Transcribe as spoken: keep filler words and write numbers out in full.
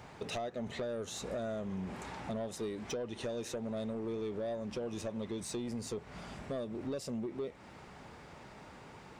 attacking players, um, and obviously Georgie Kelly's someone I know really well, and Georgie's having a good season. So, no, listen, we. we